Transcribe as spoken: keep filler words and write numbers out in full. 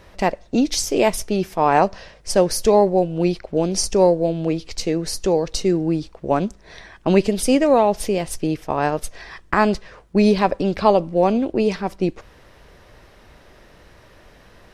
at each C S V file, so store one week one, store one week two, store two week one, and we can see they're all C S V files, and we have in column one we have the